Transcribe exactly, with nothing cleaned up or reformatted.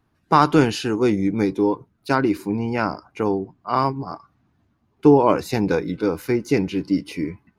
巴顿是位于美国加利福尼亚州阿马多尔县的一个非建制地区。